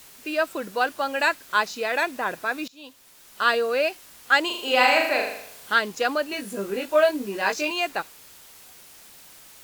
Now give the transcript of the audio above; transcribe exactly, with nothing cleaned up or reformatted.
भारतीय फुटबॉल पंगडाक आशियाडांत धाडपाविशीं आय ओ ए आनी ए आय एफ एफ हांचे मदली झगडी पळोवन निराशेणी येता.